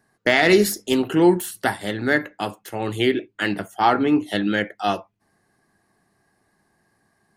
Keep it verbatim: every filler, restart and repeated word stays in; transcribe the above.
Paris includes the Helmet of Thornhill and the Farming Helmet of